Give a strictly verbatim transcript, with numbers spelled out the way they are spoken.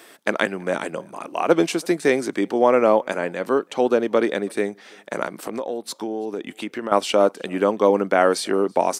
And I know, I know a lot of interesting things that people want to know, and I never told anybody anything. And I'm from the old school that you keep your mouth shut and you don't go and embarrass your boss